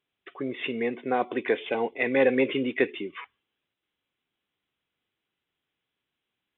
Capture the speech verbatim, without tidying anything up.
de conhecimento na aplicação é meramente indicativo.